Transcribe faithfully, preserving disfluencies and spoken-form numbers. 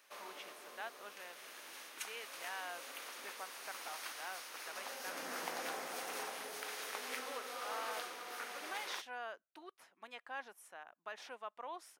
поучиться, да, тоже идея для Сбербанк-стартапа, да, вот давайте так. Вот, а, понимаешь, тут, мне кажется, большой вопрос